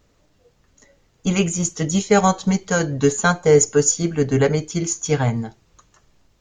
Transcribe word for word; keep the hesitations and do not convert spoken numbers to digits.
Il existe différentes méthodes de synthèse possibles de l'améthylstyrène.